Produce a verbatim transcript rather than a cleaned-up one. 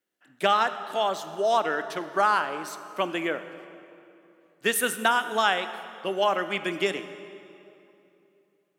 God caused water to rise from the earth. This is not like the water we've been getting.